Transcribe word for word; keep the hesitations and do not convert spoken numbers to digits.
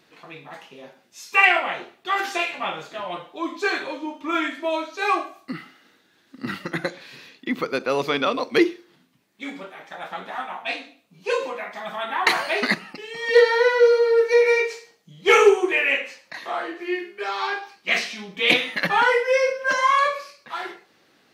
Coming back here. Stay away! Go and say to mothers, go on. I said I will please myself. You put that telephone down, not me. You put that telephone down, not me. You put that telephone down, not me. You did it! You did it! I did not! Yes, you did! I did not! I